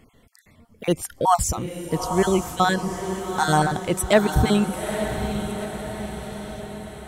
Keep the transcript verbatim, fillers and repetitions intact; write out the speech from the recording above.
It's awesome. It's really fun. Uh, it's everything